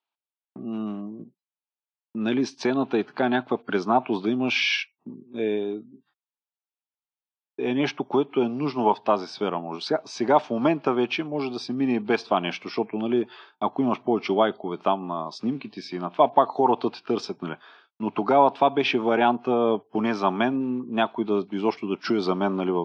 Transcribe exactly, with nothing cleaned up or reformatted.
м- нали, сцената и така някаква признатост да имаш е, е нещо, което е нужно в тази сфера. Може. Сега, сега в момента вече може да се мине и без това нещо, защото нали, ако имаш повече лайкове там на снимките си и на това, пак хората те търсят. Нали. Но тогава това беше варианта, поне за мен, някой да изобщо да чуе за мен нали, в